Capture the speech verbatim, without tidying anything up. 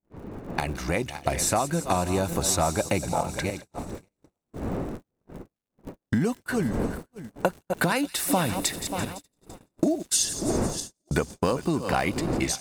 and read by Sagar Arya for Saga Egmont. Look, a kite fight. Oops, the purple kite is